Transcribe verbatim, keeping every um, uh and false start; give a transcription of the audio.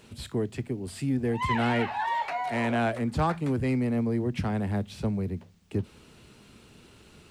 Score a ticket. We'll see you there tonight. And uh, in talking with Amy and Emily, we're trying to hatch some way to get